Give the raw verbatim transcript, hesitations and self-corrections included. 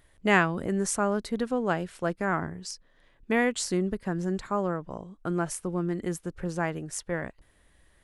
Now, in the solitude of a life like ours, marriage soon becomes intolerable unless the woman is the presiding spirit.